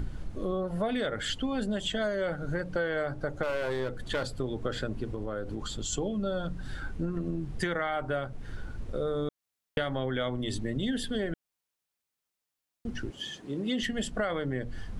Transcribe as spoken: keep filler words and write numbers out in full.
Валер, што азначае гэтая такая, як часта ў Лукашэнкі бывае, двухсасоўная тырада? Я, маўляў, не змяніў свае іншымі справамі